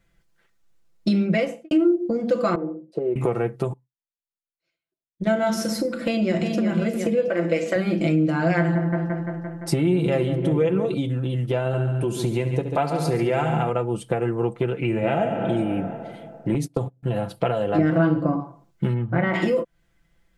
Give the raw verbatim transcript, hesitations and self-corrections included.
Investing punto com. Sí, correcto. No, no, sos un genio. Esto me re sirve para empezar a indagar. Sí, ahí tú velo y, y ya tu siguiente paso sería ahora buscar el broker ideal y listo, le das para Y adelante. arranco. Ujú. Ahora, y